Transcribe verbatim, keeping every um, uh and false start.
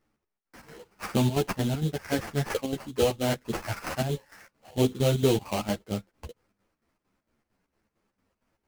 شما چنان به خشم خواهید آورد که شخصا خود را لو خواهد داد.